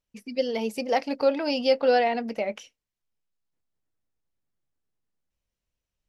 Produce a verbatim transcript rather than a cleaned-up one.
هيسيب ال... هيسيب الاكل كله ويجي ياكل ورق العنب بتاعك.